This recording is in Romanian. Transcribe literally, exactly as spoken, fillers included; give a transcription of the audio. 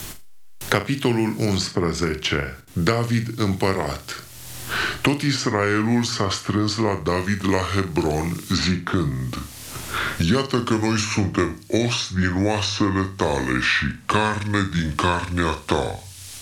Capitolul unsprezece. David împărat. Tot Israelul s-a strâns la David la Hebron, zicând: Iată că noi suntem os din oasele tale și carne din carnea ta.